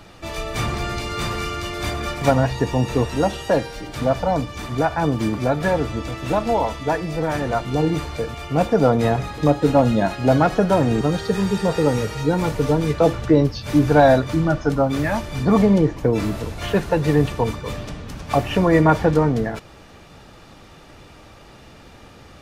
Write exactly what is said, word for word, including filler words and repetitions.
dwanaście punktów dla Szwecji, dla Francji, dla Anglii, dla Jersey, dla Włoch, dla Izraela, dla Litwy, Macedonia, Macedonia, dla Macedonii, dwanaście punktów Macedonia, dla Macedonii top pięć Izrael i Macedonia, drugie miejsce u widzów, trzysta dziewięć punktów. Otrzymuje Macedonia.